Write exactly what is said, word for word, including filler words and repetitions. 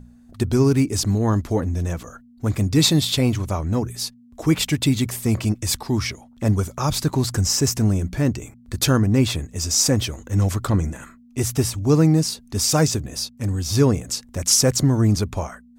Stability is more important than ever. When conditions change without notice, quick strategic thinking is crucial. And with obstacles consistently impending, determination is essential in overcoming them. It's this willingness, decisiveness, and resilience that sets Marines apart.